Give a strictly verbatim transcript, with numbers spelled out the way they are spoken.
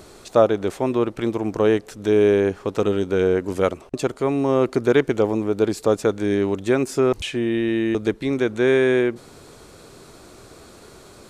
stare de fonduri printr-un proiect de hotărâre de guvern. Încercăm cât de repede, având în vedere situația de urgență, și depinde de